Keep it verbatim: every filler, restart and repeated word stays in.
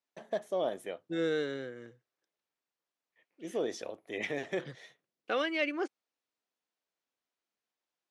そうなんですよ。うんうんうん。嘘でしょっていう。たまにあります